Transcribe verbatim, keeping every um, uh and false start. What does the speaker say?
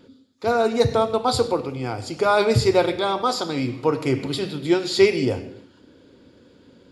Cada día está dando más oportunidades y cada vez se le reclama más a Medir. ¿Por qué? Porque es una institución seria.